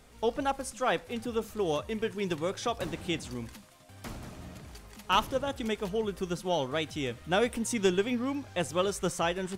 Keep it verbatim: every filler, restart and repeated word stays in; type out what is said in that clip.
Open up a stripe into the floor in between the workshop and the kids' room. After that, you make a hole into this wall right here. Now you can see the living room as well as the side entrance